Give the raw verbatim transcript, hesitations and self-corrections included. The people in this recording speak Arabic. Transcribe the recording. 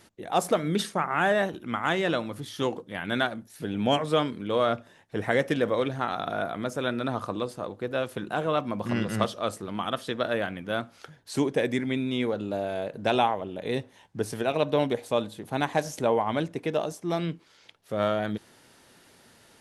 اصلا مش فعالة معايا لو مفيش شغل. يعني انا في المعظم اللي هو في الحاجات اللي بقولها آه، مثلا ان انا هخلصها او كده، في الاغلب ما امم. بخلصهاش اصلا. ما اعرفش بقى يعني ده سوء تقدير مني ولا دلع ولا ايه، بس في الاغلب ده ما بيحصلش. فانا حاسس لو عملت كده اصلا فمش